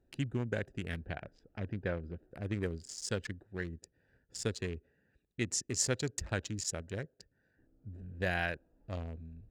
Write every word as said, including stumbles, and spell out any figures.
keep going back to the empaths. I think that was a, I think that was such a great, such a, it's it's such a touchy subject that um